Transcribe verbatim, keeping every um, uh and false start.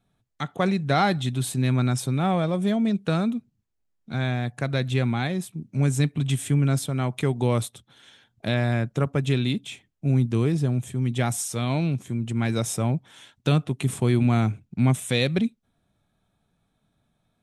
a qualidade do cinema nacional, ela vem aumentando é, cada dia mais. Um exemplo de filme nacional que eu gosto é Tropa de Elite um e dois, é um filme de ação, um filme de mais ação, tanto que foi uma, uma febre.